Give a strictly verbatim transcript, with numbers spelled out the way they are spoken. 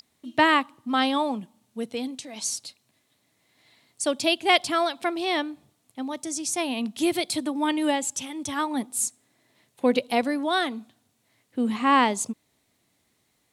back my own with interest. So take that talent from him, and what does he say? And give it to the one who has ten talents. For to everyone who has